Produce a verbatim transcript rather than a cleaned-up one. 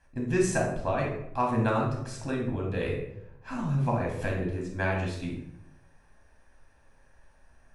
In this sad plight, Avenant exclaimed one day, "How have I offended his Majesty?"